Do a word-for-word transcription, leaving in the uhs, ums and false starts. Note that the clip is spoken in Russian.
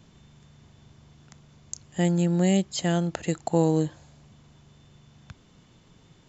аниме тян приколы